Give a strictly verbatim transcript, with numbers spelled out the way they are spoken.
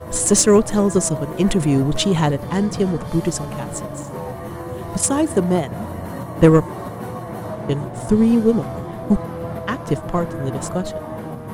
Cicero tells us of an interview which he had at Antium with Brutus and Cassius. Besides the men, there were three women who took active part in the discussion.